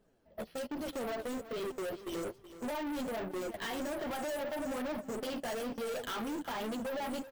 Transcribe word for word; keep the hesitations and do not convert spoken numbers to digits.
সেক্ষেত্রে সবাইকে প্রে করেছিল। One million days. I know তোমাদের এরকম মনে হতেই পারে যে আমি পাইনি বলে আমি